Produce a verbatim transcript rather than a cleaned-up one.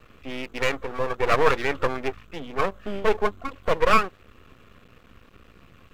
si diventa un modo di lavoro, diventa un destino, mm. poi con questa grande